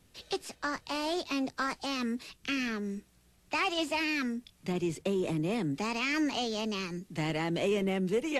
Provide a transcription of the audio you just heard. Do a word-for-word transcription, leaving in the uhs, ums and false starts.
It's a A and a M. Am. That is am. That is A and M. That am A and M. That am A and M video.